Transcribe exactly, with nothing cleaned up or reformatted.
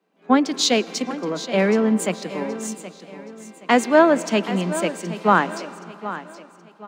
pointed shape typical of aerial insectivores, as well as taking insects in flight.